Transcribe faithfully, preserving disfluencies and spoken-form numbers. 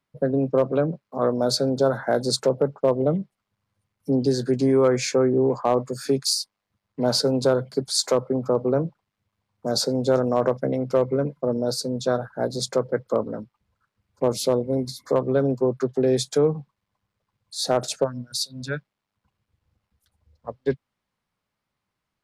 heading problem or Messenger has stopped problem. In this video I show you how to fix Messenger keeps stopping problem, Messenger not opening problem, or Messenger has stopped problem. For solving this problem, go to Play Store, search for Messenger, update